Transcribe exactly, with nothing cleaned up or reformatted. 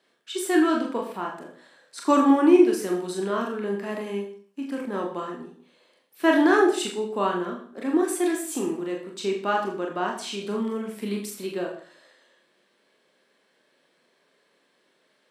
și se luă după fată, scormonindu-se în buzunarul în care îi dormeau banii. Fernand și Cucoana rămaseră singure cu cei patru bărbați și domnul Filip strigă: